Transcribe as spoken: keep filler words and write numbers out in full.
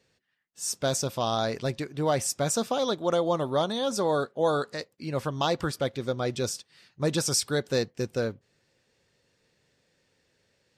specify, like, do, do I specify like what I want to run as, or, or, you know, from my perspective, am I just, am I just a script that, that the,